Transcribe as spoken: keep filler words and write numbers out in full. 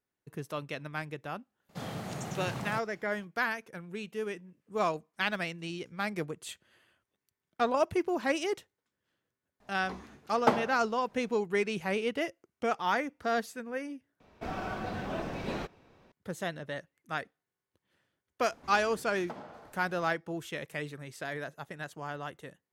focused on getting the manga done. But now they're going back and redoing, well, animating the manga, which a lot of people hated. Um, I'll admit that a lot of people really hated it, but I personally, percent of it, like, but I also kind of like bullshit occasionally, so that's, I think that's why I liked it.